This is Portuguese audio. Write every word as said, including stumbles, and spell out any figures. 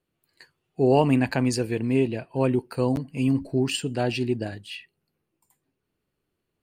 O homem na camisa vermelha olha o cão em um curso da agilidade.